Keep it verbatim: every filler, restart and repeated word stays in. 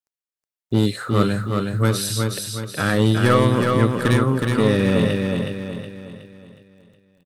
Híjole, híjole, pues, pues ahí yo, yo creo que